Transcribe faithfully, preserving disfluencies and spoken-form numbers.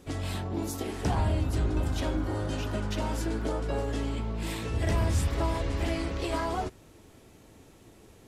Не встряхають у мовчанку, лиш так часу до пори. Раз, два, три, я